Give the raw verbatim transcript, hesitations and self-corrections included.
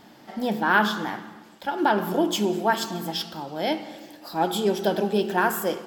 Nieważne. Trąbal wrócił właśnie ze szkoły, chodzi już do drugiej klasy